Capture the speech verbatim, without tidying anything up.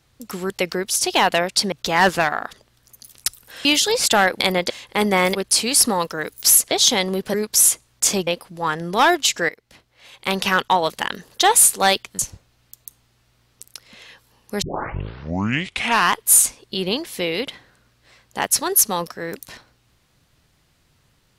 group the groups together to make together. We usually start in a, and then with two small groups. In addition, we put groups to make one large group and count all of them, just like this. We're cats eating food. That's one small group.